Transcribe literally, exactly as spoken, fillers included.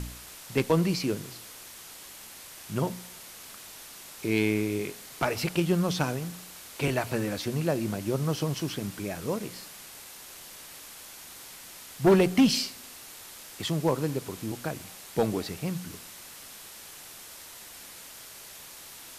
de condiciones, ¿no? Eh, parece que ellos no saben que la Federación y la DIMAYOR no son sus empleadores. Buletich es un jugador del Deportivo Cali, pongo ese ejemplo.